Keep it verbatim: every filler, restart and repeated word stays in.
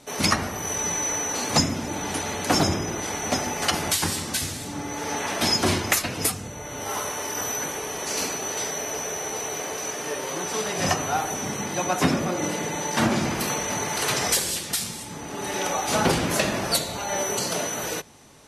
我们做那个什么，要把这个放进去。